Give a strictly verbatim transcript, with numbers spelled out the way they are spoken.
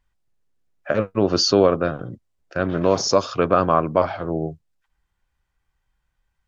حلو في الصور ده. فاهم ان هو الصخر بقى مع البحر و...